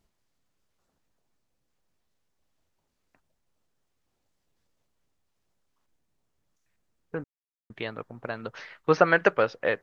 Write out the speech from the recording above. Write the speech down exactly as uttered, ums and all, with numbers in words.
Entiendo, comprendo. Justamente, pues, eh,